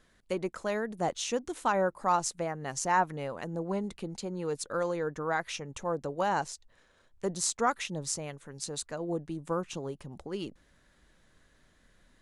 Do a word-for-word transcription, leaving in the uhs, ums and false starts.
They declared that should the fire cross Van Ness Avenue and the wind continue its earlier direction toward the west, the destruction of San Francisco would be virtually complete.